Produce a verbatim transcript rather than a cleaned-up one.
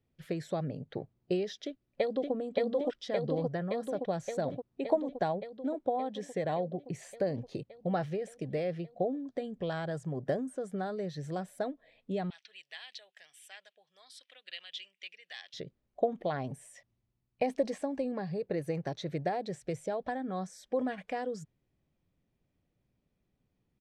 aperfeiçoamento. Este é o documento é o norteador da nossa atuação e, como tal, não pode ser algo estanque, uma vez que deve contemplar as mudanças na legislação e a maturidade alcançada por nosso programa de integridade, Compliance. Esta edição tem uma representatividade especial para nós por marcar os